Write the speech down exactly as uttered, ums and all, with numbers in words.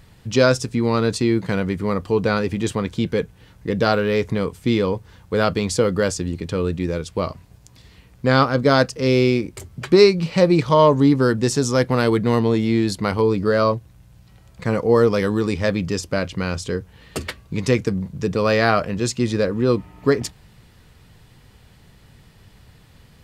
adjust if you wanted to, kind of if you want to pull down, if you just want to keep it like a dotted eighth note feel without being so aggressive, you could totally do that as well. Now I've got a big heavy hall reverb. This is like when I would normally use my Holy Grail, kind of, or like a really heavy dispatch master. You can take the, the delay out and it just gives you that real great,